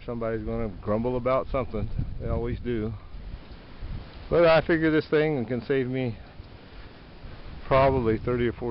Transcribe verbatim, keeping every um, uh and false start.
Somebody's going to grumble about something. They always do. But I figure this thing can save me probably thirty or forty